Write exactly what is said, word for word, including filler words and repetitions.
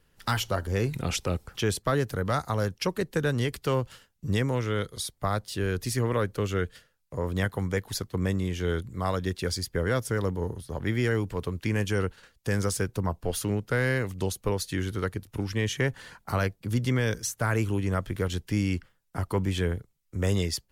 Až tak, hej? Až tak. Čiže spať je treba, ale čo keď teda niekto nemôže spať, ty si hovoril aj to, že v nejakom veku sa to mení, že malé deti asi spia viacej, lebo sa vyvíjajú, potom tínedžer, ten zase to má posunuté, v dospelosti už je to také prúžnejšie, ale vidíme starých ľudí napríklad, že tí akoby, že menej